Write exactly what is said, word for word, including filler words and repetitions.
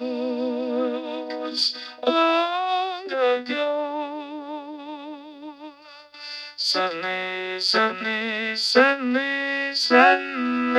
long ago. Sunny, sunny, sunny, sunny.